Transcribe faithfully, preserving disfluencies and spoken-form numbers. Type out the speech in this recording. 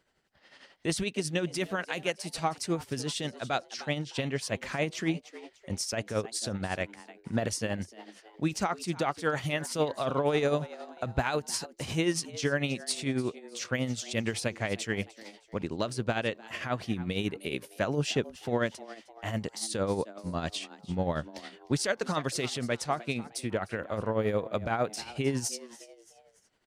This week is no different. I get to talk to a physician about transgender psychiatry and psychosomatic medicine. We talk to Doctor Hansel Arroyo about his journey to transgender psychiatry, what he loves about it, how he made a fellowship for it, and so much more. We start the conversation by talking to Doctor Arroyo about his